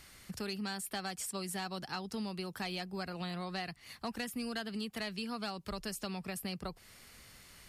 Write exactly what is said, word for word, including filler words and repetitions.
ktorých má stavať svoj závod automobilka Jaguar Land Rover. Okresný úrad v Nitre vyhovel protestom okresnej prokuratúry